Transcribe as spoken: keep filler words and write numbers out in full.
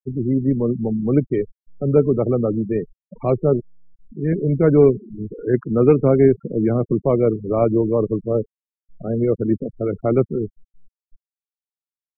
ही भी मुल्क के अंदर को दखल अंदाजी दे। खासकर ये इनका जो एक नज़र था कि यहाँ खुलफा अगर राज होगा और खुलफा आएंगे और खलीफा खालत